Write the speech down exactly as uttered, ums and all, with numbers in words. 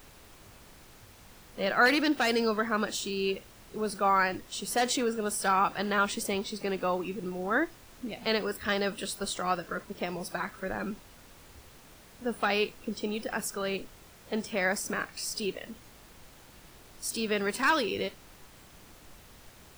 They had already been fighting over how much she was gone. She said she was going to stop, and now she's saying she's going to go even more. Yeah. And it was kind of just the straw that broke the camel's back for them. The fight continued to escalate, and Tara smacked Steven. Steven retaliated.